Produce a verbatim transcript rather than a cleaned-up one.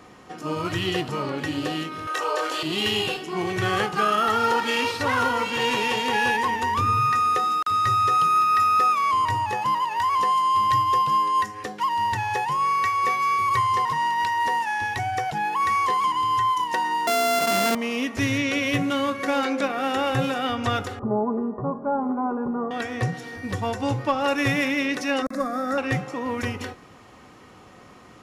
हरि हरि हरि गुण गाओ रे सबे दिन कांगाल आमार मन तो कांगाल नय भव पारे जाबार करी